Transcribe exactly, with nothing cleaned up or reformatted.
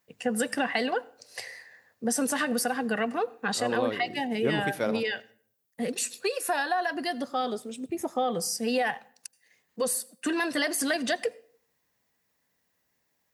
كانت ذكرى حلوة، بس انصحك بصراحة تجربها عشان أول حاجة هي هي هي مش مخيفة. لا لا بجد خالص مش مخيفة خالص. هي بص طول ما انت لابس اللايف جاكيت